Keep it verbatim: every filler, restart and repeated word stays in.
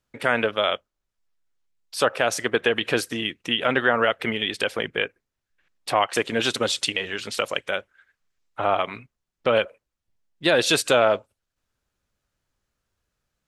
kind of uh sarcastic a bit there because the the underground rap community is definitely a bit toxic. You know, just a bunch of teenagers and stuff like that. Um, but yeah, it's just uh